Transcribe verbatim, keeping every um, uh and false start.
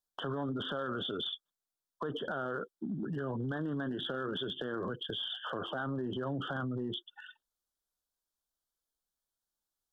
to run the services, which are, you know, many, many services there, which is for families, young families.